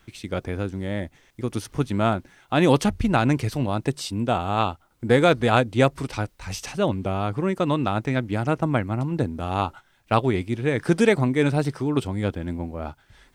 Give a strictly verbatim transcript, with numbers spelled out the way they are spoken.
씨가 대사 중에 이것도 스포지만 아니 어차피 나는 계속 너한테 진다. 내가 네, 네 앞으로 다, 다시 찾아온다. 그러니까 넌 나한테 그냥 미안하단 말만 하면 된다. 라고 얘기를 해. 그들의 관계는 사실 그걸로 정의가 되는 건 거야.